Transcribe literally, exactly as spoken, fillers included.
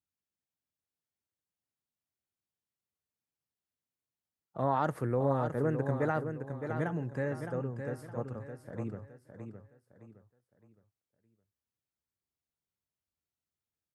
اه عارفه، اللي هو تقريبا ده كان بيلعب كان بيلعب ممتاز، دوري ممتاز في فترة تقريبا.